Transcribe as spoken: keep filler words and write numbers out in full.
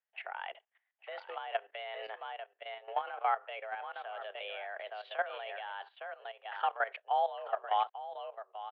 tried. This might have been this might have been one of our bigger episodes of the year. It's certainly got certainly got coverage all over Boston. All over Boston.